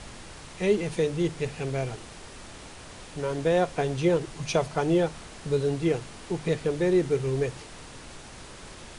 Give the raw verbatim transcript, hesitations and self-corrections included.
Ey efendî pêxemberan, menbeya qenciyan û çavkaniya bilindiyan û pêxemberê bi rûmet.